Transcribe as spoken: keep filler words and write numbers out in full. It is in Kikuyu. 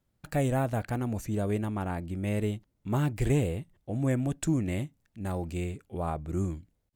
Aka irathaka na mũbira wĩna marangi merĩ ma grey, ũmwe mũtune na ũngĩ wa blue.